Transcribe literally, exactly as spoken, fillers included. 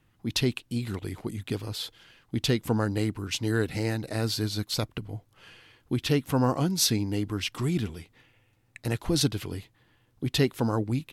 We take eagerly what you give us. We take from our neighbors near at hand as is acceptable. We take from our unseen neighbors greedily and acquisitively. We take from our weak